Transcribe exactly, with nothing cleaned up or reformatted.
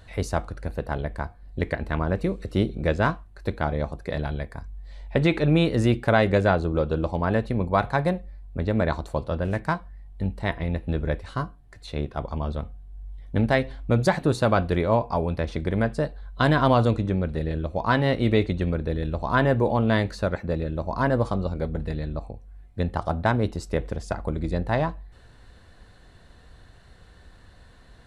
حساب كتكفت عليك لك أنت مالتيو أتي جزا كتكاري ياخد كإل عليك حجيك أدمي زي كراي جزا زبلو دلهم مالتيو مقبار كاجن مجمر ياخد فولت دلك أنت عينت نبرتها كتشيت أب أمازون نمتاي مبزحتو سبات دريو أو أنت شجري متى أنا أمازون كجمر دليل له أنا إيباي كجمر دليل له أنا بأونلاين كسرح دليل له أنا بخمسة قبر دليل له بنت قدامي تستيب ترسع كل جزء انتايا